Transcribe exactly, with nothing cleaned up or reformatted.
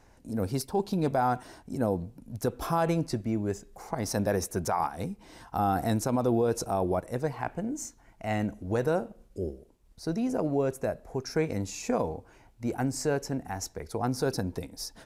You know, he's talking about, you know, departing to be with Christ, and that is to die. Uh, and some other words are whatever happens and whether or. So these are words that portray and show the uncertain aspects or uncertain things.